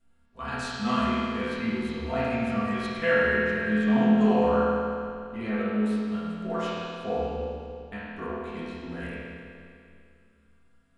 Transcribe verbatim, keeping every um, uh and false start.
Last night, as he was alighting from his carriage at his own door, he had a most unfortunate fall and broke his leg.